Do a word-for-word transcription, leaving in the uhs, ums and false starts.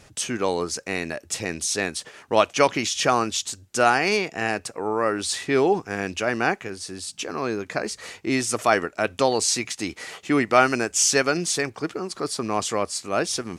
two dollars and ten cents. Right, Jockey's Challenge today at Rose Hill, and J-Mac, as is generally the case, is the favourite at one dollar sixty. Huey Bowman at seven. Sam Clipperton's got some nice rights today, seven